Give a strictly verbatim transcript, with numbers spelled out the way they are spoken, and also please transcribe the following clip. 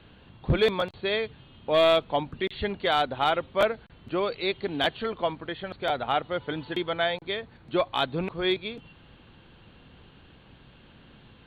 खुले मन से कंपटीशन के आधार पर, जो एक नेचुरल कंपटीशन के आधार पर फिल्म सिटी बनाएंगे जो आधुनिक होएगी,